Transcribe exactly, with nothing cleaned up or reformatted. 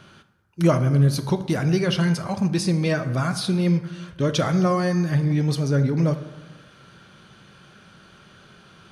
Ja, wenn man jetzt so guckt, die Anleger scheinen es auch ein bisschen mehr wahrzunehmen. Deutsche Anleihen, irgendwie muss man sagen, die Umlauf